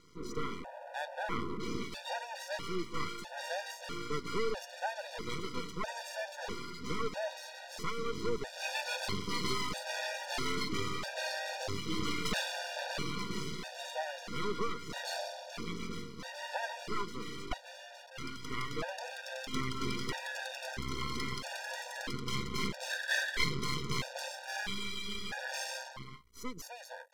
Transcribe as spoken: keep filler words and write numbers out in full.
Caesar.